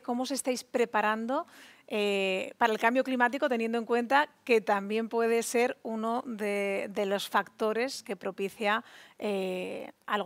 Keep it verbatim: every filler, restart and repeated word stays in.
¿Cómo os estáis preparando eh, para el cambio climático, teniendo en cuenta que también puede ser uno de, de los factores que propicia eh, algo?